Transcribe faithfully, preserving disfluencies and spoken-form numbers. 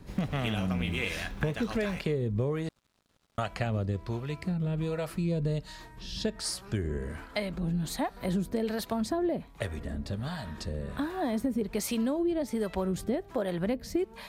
Perché credo che Boris acaba de publicar la biografía de Shakespeare? Eh, pues no sé, ¿es usted el responsable? Evidentemente. Ah, es decir, que si no hubiera sido por usted, por el Brexit,